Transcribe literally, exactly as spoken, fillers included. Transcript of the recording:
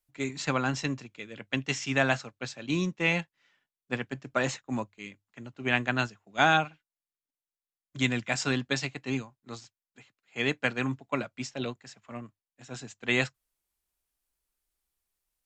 que se balance entre que de repente sí da la sorpresa al Inter, de repente parece como que, que no tuvieran ganas de jugar. Y en el caso del P S G, te digo, los dejé de perder un poco la pista luego que se fueron esas estrellas.